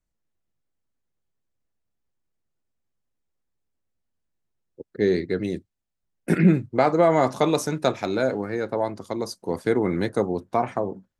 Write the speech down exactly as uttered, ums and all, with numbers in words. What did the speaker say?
اوكي جميل. بعد بقى ما تخلص انت الحلاق، وهي طبعا تخلص الكوافير والميك اب والطرحة